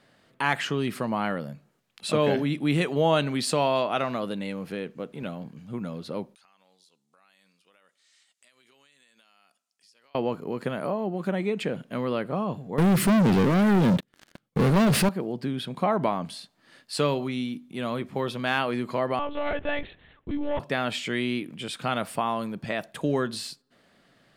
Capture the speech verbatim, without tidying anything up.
actually from Ireland. So okay. we, we hit one. We saw, I don't know the name of it, but, you know, who knows? O'Connell's, O'Brien's, whatever. And we go in, and uh, he's like, oh, what, what can I, oh, what can I get you? And we're like, oh, where are you from? He's like, Ireland. We're like, oh, fuck it. We'll do some car bombs. So we, you know, he pours them out. We do car bombs. All right, thanks. We walk down the street, just kind of following the path towards